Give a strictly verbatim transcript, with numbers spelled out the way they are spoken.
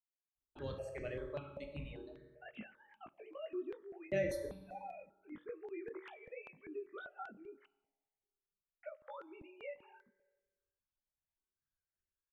बहुत इसके बारे में पर दिख ही नहीं होता क्या इसको